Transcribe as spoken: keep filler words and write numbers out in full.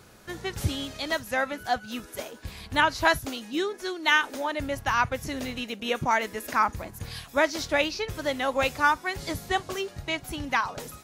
fifteen in observance of Youth Day. Now trust me, you do not want to miss the opportunity to be a part of this conference. Registration for the No Grade Conference is simply fifteen dollars.